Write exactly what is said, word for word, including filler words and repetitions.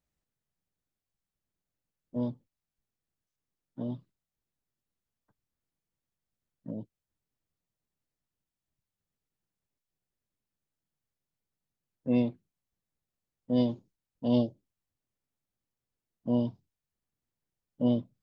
مم. مم. مم. مم. مم. مم. مم. مم.